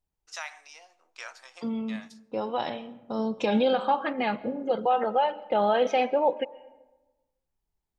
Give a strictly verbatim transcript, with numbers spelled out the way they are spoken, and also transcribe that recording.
tranh đi á, cũng kiểu thế. Ừ, Yeah. kiểu vậy. Ừ, kiểu như là khó khăn nào cũng vượt qua được á. Trời ơi, xem cái bộ phim